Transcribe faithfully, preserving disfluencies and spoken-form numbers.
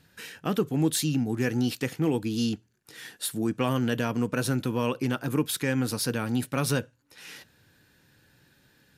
A to pomocí moderních technologií. Svůj plán nedávno prezentoval i na evropském zasedání v Praze.